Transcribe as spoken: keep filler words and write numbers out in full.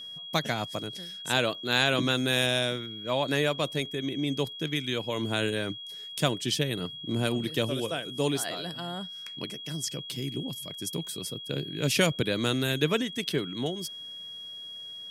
Pappakapa den. Nej då, nej då, men eh, ja, nej, jag bara tänkte, min, min dotter ville ju ha de här eh, country-tjejerna. De här olika Dolly hår. Style. Dolly Style. Ja. Det var ganska okej låt faktiskt också, så att jag, jag köper det. Men eh, det var lite kul. Måns